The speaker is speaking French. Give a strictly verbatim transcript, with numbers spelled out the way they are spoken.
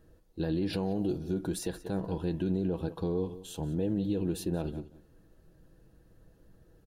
La légende veut que certains auraient donné leur accord sans même lire le scénario.